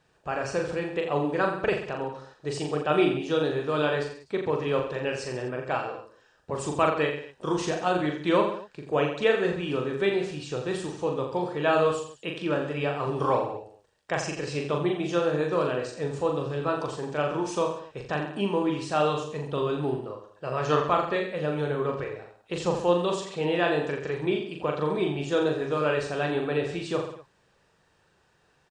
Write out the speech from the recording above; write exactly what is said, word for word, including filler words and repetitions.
para hacer frente a un gran préstamo de cincuenta mil millones de dólares que podría obtenerse en el mercado. Por su parte, Rusia advirtió que cualquier desvío de beneficios de sus fondos congelados equivaldría a un robo. Casi trescientos mil millones de dólares en fondos del Banco Central ruso están inmovilizados en todo el mundo, la mayor parte en la Unión Europea. Esos fondos generan entre tres mil y cuatro mil millones de dólares al año en beneficios